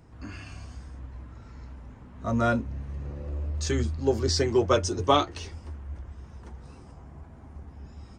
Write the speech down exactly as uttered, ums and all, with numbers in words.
And then two lovely single beds at the back.